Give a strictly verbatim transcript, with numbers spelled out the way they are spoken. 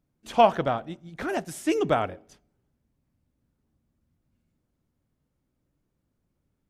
talk about. You, you kind of have to sing about it.